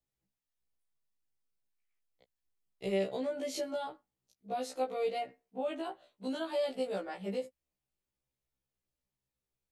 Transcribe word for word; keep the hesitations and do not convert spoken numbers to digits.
Ee, onun dışında başka böyle, bu arada bunları hayal demiyorum ben. Hedef